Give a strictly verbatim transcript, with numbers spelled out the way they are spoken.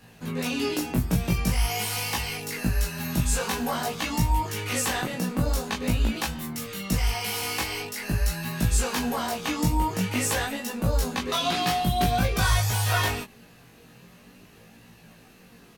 Baby, bad girl. So who are you? Cause I'm in the mood, baby. Bad girl. So who are you? Cause I'm in the mood, baby. Oh!